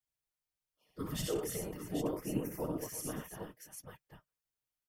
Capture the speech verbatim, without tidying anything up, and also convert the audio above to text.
De förstod sig inte få sin folks smärta.